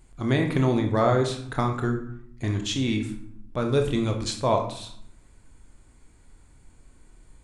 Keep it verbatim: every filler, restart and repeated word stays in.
A man can only rise, conquer, and achieve by lifting up his thoughts.